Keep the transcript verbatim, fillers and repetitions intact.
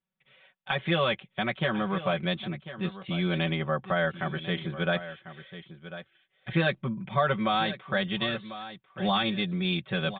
I feel like, and I can't remember I if like, I've mentioned this to you in any of our prior conversations, but I, conversations, but I, I feel like part of my like prejudice of my blinded me to the